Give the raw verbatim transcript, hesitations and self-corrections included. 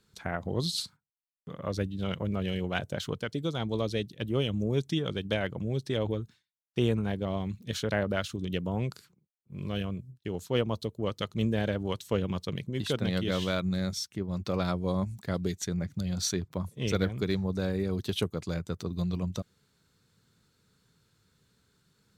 há-hoz, az egy nagyon jó váltás volt. Tehát igazából az egy, egy olyan multi, az egy belga multi, ahol tényleg a, és ráadásul ugye bank, nagyon jó folyamatok voltak, mindenre volt folyamat, amik működnek. Isteni governance ki van találva, a ká bé cé-nek nagyon szép a igen. szerepköri modellje, úgyhogy sokat lehetett ott gondolom.